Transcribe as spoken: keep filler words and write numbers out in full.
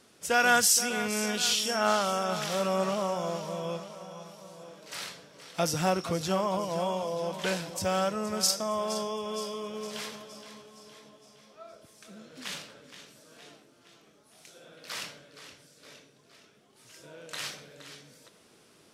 ترسیم شهر را از هر کجا بهتر مثال.